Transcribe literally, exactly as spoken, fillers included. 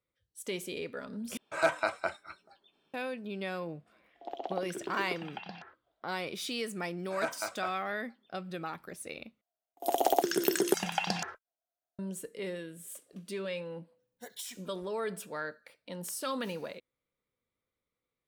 Stacey Abrams. So, you know, well, at least I'm, I, she is my North Star of democracy. Is doing the Lord's work in so many ways.